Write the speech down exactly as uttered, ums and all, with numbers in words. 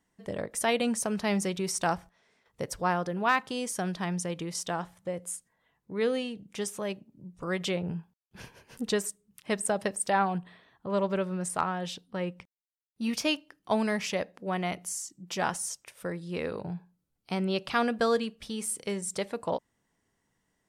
that are exciting. Sometimes I do stuff that's wild and wacky. Sometimes I do stuff that's really just like bridging, just hips up, hips down, a little bit of a massage. Like, you take ownership when it's just for you. And the accountability piece is difficult.